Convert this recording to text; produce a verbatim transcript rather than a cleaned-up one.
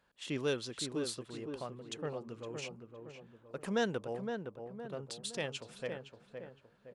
She lives exclusively upon maternal devotion, a commendable but unsubstantial fare.